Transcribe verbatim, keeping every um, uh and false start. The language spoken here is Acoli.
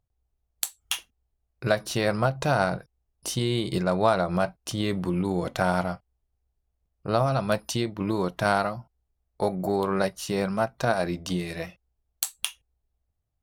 Lacel matar tye i lawala ma tye bulu otara. Lawala ma tye bulu otara oguro lacel matar i dyere.